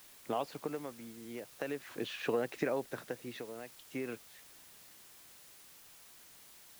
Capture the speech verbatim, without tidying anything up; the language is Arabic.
العصر كل ما بيختلف الشغلانات كتير قوي بتختفي، شغلانات كتير